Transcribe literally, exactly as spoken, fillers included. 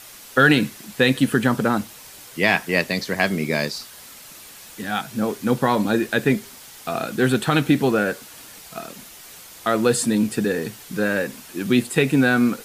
Ernie, thank you for jumping on. Yeah, yeah. Thanks for having me, guys. Yeah, no, no problem. I, I think uh, there's a ton of people that uh, are listening today that we've taken them